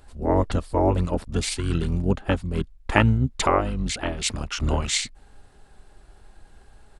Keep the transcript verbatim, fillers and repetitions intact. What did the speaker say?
Water falling off the ceiling would have made ten times as much noise.